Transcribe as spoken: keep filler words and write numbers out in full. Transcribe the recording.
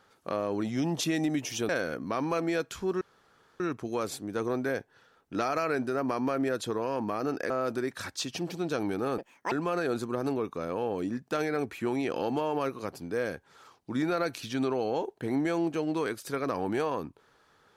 어, 우리 윤지혜님이 주셨는데 맘마미아 이를 보고 왔습니다. 그런데 라라랜드나 맘마미아처럼 많은 애들이 같이 춤추는 장면은 얼마나 연습을 하는 걸까요? 일당이랑 비용이 어마어마할 것 같은데 우리나라 기준으로 백 명 정도 엑스트라가 나오면